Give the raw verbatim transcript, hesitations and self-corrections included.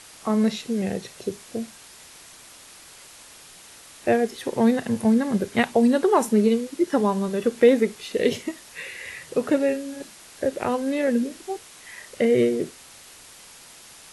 anlaşılmıyor açıkçası. Evet, hiç oyna oynamadım. Yani oynadım aslında, yirmi tamamlanıyor. Çok basic bir şey. O kadarını evet, anlıyorum ama, eee